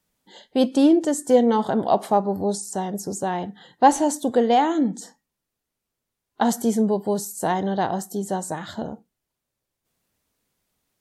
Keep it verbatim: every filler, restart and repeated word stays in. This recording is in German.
Wie dient es dir noch, im Opferbewusstsein zu sein? Was hast du gelernt aus diesem Bewusstsein oder aus dieser Sache?